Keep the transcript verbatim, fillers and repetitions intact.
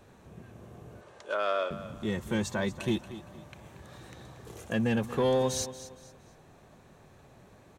Uh, yeah, first aid kit. And then, of course,